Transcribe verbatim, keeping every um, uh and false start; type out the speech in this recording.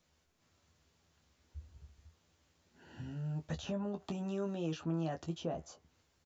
почему ты не умеешь мне отвечать